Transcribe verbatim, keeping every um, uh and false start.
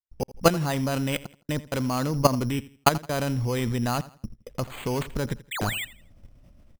Oppenheimer ਨੇ ਆਪਣੇ ਪਰਮਾਣੂ ਬੰਬ ਦੀ ਕਾਢ ਕਾਰਨ ਹੋਏ ਵਿਨਾਸ਼ ਤੇ ਅਫਸੋਸ ਪ੍ਰਗਟਾਇਆ।